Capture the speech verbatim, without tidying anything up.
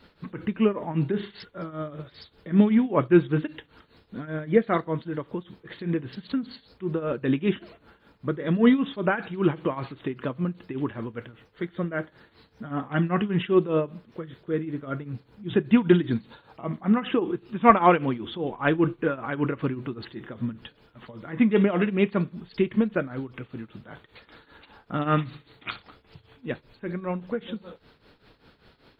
particular on this uh, M O U or this visit. Uh, yes, our consulate of course extended assistance to the delegation, but the M O Us for that you will have to ask the state government. They would have a better fix on that. Uh, I'm not even sure the query regarding, you said due diligence. Um, I'm not sure, it's not our M O U, so I would uh, I would refer you to the state government for that. I think they may already made some statements, and I would refer you to that. Um, yeah, second round questions. Yes,